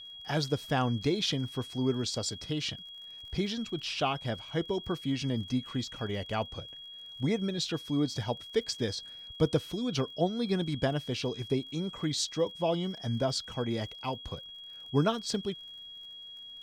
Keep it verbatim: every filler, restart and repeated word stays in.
As the foundation for fluid resuscitation, patients with shock have hypoperfusion and decreased cardiac output. We administer fluids to help fix this, but the fluids are only going to be beneficial if they increase stroke volume and thus cardiac output. We're not simply